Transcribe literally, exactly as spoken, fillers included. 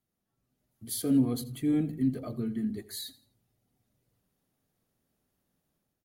The sun was turned into a golden disk.